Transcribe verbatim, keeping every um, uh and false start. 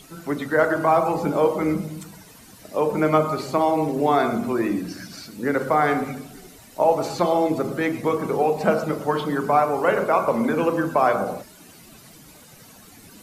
Would you grab your Bibles and open, open them up to Psalm one, please? You're going to find all the Psalms, a big book of the Old Testament portion of your Bible, right about the middle of your Bible.